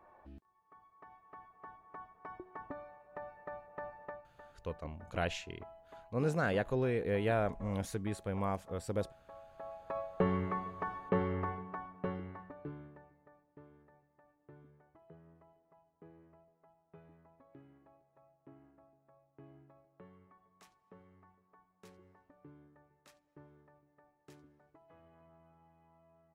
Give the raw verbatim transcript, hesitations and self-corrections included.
Хто там кращий. Ну, не знаю, я коли я собі спіймав себе...